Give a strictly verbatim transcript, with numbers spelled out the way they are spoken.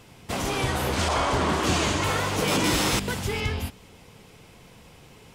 Chance.